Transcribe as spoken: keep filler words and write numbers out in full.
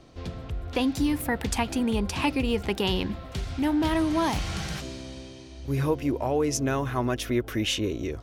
Thank you for protecting the integrity of the game, no matter what. We hope you always know how much we appreciate you.